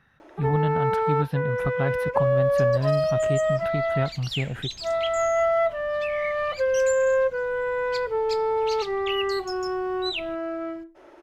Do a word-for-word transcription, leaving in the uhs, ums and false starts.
Ionenantriebe sind im Vergleich zu konventionellen Raketentriebwerken sehr effektiv.